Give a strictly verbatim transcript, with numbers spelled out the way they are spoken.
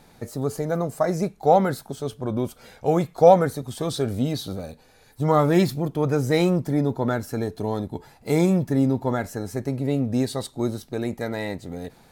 Se você ainda não faz e-commerce com seus produtos ou e-commerce com seus serviços, velho, de uma vez por todas, entre no comércio eletrônico, entre no comércio eletrônico. Você tem que vender suas coisas pela internet, velho.